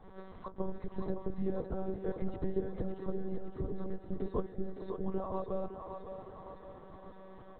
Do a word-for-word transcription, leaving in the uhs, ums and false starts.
oder aber